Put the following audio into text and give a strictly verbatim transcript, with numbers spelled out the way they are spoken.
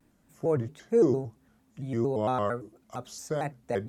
forty-two, you are upset that